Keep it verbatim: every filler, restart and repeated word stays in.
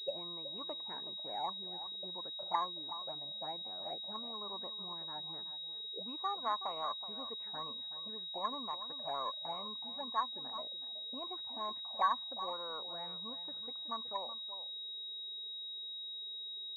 in the Yuba County Jail. He was able to call you from inside there, right? Tell me a little bit more about him. We found Rafael through his attorneys. He was born in Mexico, and he's undocumented. He and his parents crossed the border when he was just six months old.